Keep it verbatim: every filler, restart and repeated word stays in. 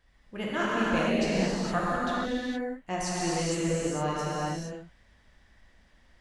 Would it not be better to have a carpenter? Asked Elizabeth Eliza.